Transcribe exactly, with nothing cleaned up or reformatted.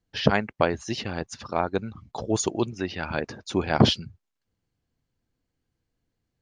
scheint bei Sicherheitsfragen große Unsicherheit zu herrschen.